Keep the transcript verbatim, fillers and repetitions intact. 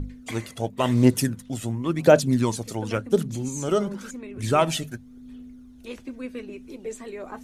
buradaki toplam metin uzunluğu birkaç milyon satır olacaktır. Bunların güzel bir şekilde